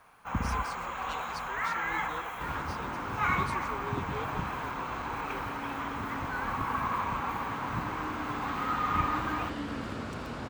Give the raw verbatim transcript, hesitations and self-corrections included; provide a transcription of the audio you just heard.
Sixers are pitching defensively good. Pacers are really good.